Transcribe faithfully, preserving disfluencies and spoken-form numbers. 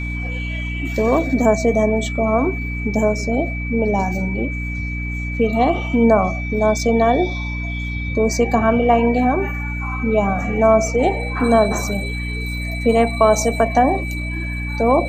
तो ध से धनुष को हम ध से मिला देंगे। फिर है न, न से नल, तो इसे कहाँ मिलाएंगे हम, यहाँ, न से नल से। फिर है प से पतंग, तो